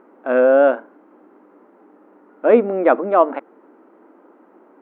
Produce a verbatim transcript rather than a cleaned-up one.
เออเฮ้ยมึงอย่าเพิ่งยอมแพ้